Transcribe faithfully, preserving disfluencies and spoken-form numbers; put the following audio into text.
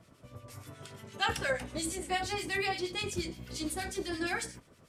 Doctor, Missus Berger is very agitated. She insulted the nurse.